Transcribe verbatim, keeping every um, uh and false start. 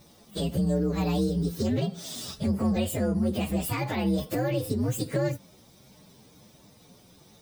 que ha tenido lugar ahí en diciembre, es un congreso muy transversal para directores y músicos.